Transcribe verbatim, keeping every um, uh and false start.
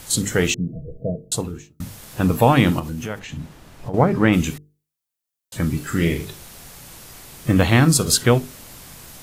concentration of the fat solution and the volume of injection, a wide range of can be created. In the hands of a skilled